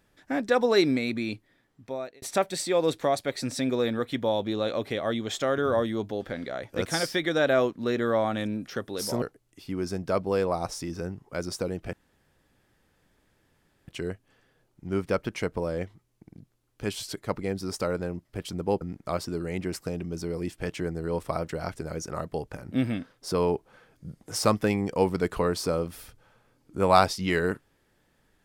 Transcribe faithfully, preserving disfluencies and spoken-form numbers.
Eh, double A maybe, but it's tough to see all those prospects in single A and rookie ball be like, okay, are you a starter or are you a bullpen guy? That's, they kind of figure that out later on in triple A ball. He was in double A last season as a starting pitcher, moved up to triple A, pitched a couple games as a starter, then pitched in the bullpen. Obviously, the Rangers claimed him as a relief pitcher in the Real Five draft, and now he's in our bullpen. Mm-hmm. So something over the course of the last year